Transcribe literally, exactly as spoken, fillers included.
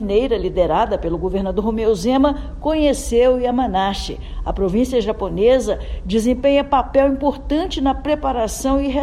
liderada pelo governador Romeu Zema, conheceu Yamanashi. A província japonesa desempenha papel importante na preparação e